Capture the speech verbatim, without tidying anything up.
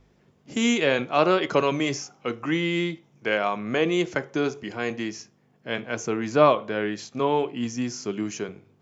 He and other economists agree there are many factors behind this, and as a result there is no easy solution.